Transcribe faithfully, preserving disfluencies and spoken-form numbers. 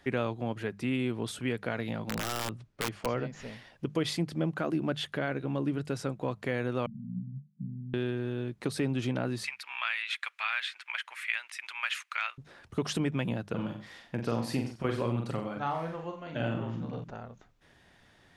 ir a algum objetivo ou subir a carga em algum lado, para aí fora. Sim, sim. Depois sinto mesmo que há ali uma descarga, uma libertação qualquer de, uh, que eu saindo do ginásio sinto-me mais capaz, sinto-me mais confiante, sinto-me mais focado, porque eu costumo ir de manhã também, então, então sinto depois logo no trabalho. Não, eu não vou de manhã, um, eu vou no final da tarde.